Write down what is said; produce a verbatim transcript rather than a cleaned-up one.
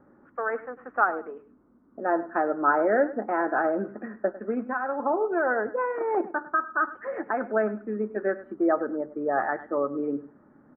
Exploration Society. And I'm Kyla Myers, and I'm a three-title holder. Yay! I blame Susie for this. She yelled at me at the uh, actual meeting